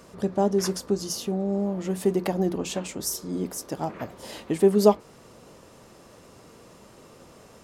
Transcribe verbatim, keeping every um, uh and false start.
Je prépare des expositions, je fais des carnets de recherche aussi, et cetera. Et je vais vous en